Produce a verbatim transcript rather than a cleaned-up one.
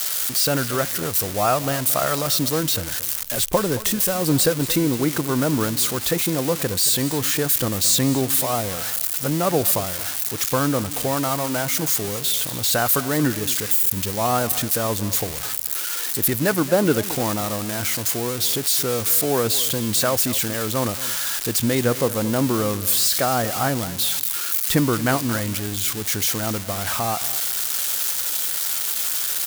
Center Director of the Wildland Fire Lessons Learned Center. As part of the two thousand seventeen Week of Remembrance, we're taking a look at a single shift on a single fire, the Nuttall Fire, which burned on the Coronado National Forest on the Safford Ranger District in July of two thousand four. If you've never been to the Coronado National Forest, it's a forest in southeastern Arizona that's made up of a number of sky islands, timbered mountain ranges which are surrounded by hot,